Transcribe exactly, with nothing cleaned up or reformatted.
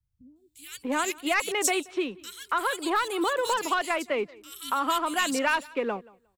ध्यान किएक नहि दैत छी? अहाँक ध्यान इम्हर उम्हर भऽ जाइत अछि। अहाँ हमरा निराश केलहुँ।